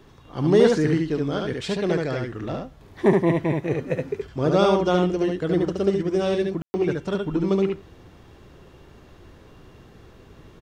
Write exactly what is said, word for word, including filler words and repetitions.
അമ്മയെ സ്നേഹിക്കുന്ന ലക്ഷക്കണക്കായിട്ടുള്ള മാതാവദാനന്ദമായി. കാരണം ഇവിടെ തന്നെ ഇരുപതിനായിരം കുടുംബങ്ങളിൽ എത്ര കുടുംബങ്ങൾ